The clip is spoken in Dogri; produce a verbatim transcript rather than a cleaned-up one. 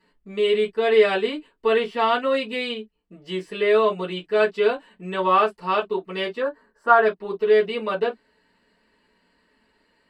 मेरी घरैआह्‌ली परेशान होई गेई जिसलै ओह् अमरीका च नवास थाह्‌र तुप्पने च साढ़े पुत्तरै दी मदद...